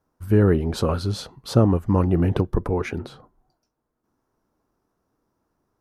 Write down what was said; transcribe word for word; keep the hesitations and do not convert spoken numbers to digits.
varying sizes, some of monumental proportions.